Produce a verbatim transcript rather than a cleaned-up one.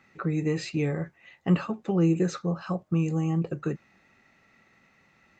degree this year, and hopefully this will help me land a good